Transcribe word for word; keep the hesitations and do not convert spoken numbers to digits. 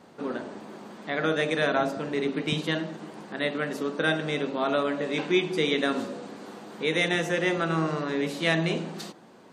కూడా ఎక్కడో దగ్గర రాసుకోండి. రిపిటీషన్ అనేటువంటి సూత్రాన్ని మీరు ఫాలో అవ్వండి. రిపీట్ చేయడం, ఏదైనా సరే మనం విషయాన్ని